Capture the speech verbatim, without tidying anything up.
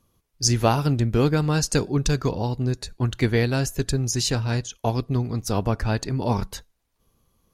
Sie waren dem Bürgermeister untergeordnet und gewährleisteten Sicherheit, Ordnung und Sauberkeit im Ort.